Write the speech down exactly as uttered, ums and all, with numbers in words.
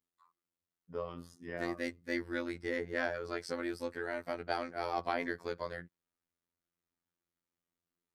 Those, yeah. They, they they really did, yeah. It was like somebody was looking around and found a, bound, uh, a binder clip on their